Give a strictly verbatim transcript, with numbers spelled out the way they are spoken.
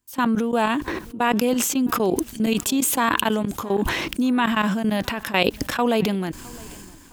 सामरुआ बाघेल सिंहखौ नैथि शाह आलमखौ निमाहा होनो थाखाय खावलायदोंमोन।